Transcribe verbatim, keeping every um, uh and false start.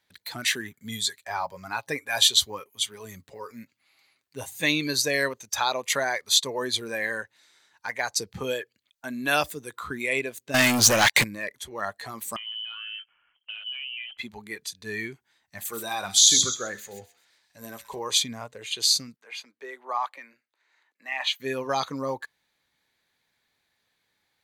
country music album. And I think that's just what was really important. The theme is there with the title track. The stories are there. I got to put enough of the creative things that I connect to where I come from. People get to do. And for that, I'm super grateful. And then, of course, you know, there's just some, there's some big rockin' Nashville rock and roll